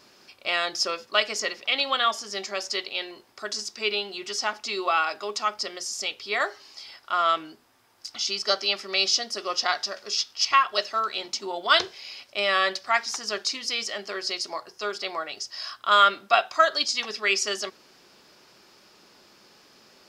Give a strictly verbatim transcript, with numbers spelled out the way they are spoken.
And so, if, like I said, if anyone else is interested in participating, you just have to uh, go talk to Missus Saint Pierre. Um, she's got the information, so go chat to, chat with her in two oh one. And practices are Tuesdays and Thursdays mor Thursday mornings. Um, but partly to do with racism.